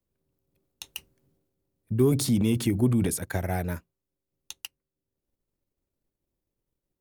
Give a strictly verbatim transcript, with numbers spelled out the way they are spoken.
Doki ne ke gudu da tsakar rana.